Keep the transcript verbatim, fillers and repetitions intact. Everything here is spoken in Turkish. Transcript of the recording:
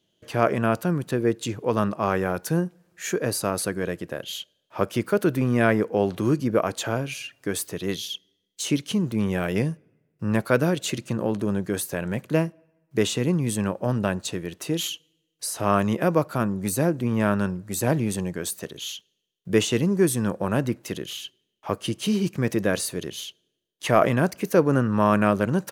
Kainata müteveccih olan ayatı şu esasa göre gider. Hakikat-ı dünyayı olduğu gibi açar, gösterir. Çirkin dünyayı ne kadar çirkin olduğunu göstermekle beşerin yüzünü ondan çevirtir, saniye bakan güzel dünyanın güzel yüzünü gösterir. Beşerin gözünü ona diktirir. Hakiki hikmeti ders verir. Kainat kitabının manalarını